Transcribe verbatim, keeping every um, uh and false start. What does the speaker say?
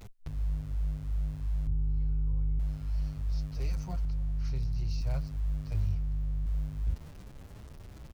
Стефорд шестьдесят три.